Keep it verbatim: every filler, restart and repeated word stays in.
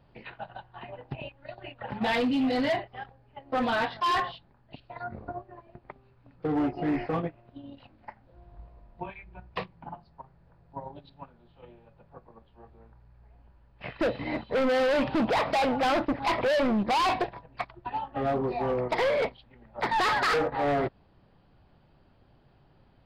I was paid really well. ninety minutes for Oshkosh? They want to see Sonic? Well, you've got the passport. Well, we just wanted to show you that the purple looks real good. Remember when he got that ghost out of his butt? That was, uh... uh